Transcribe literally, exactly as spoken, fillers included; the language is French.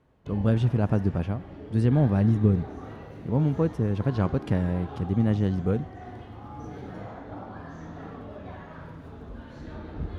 Donc bref, j'ai fait la phase de Pacha. Deuxièmement, on va à Lisbonne. Et moi, mon pote, euh, en fait, j'ai un pote qui a, qui a déménagé à Lisbonne.